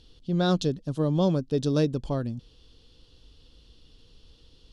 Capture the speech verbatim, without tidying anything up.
He mounted, and for a moment they delayed the parting.